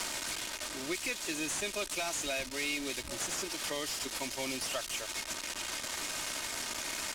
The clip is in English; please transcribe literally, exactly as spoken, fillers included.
Wicket is a simple class library with a consistent approach to component structure.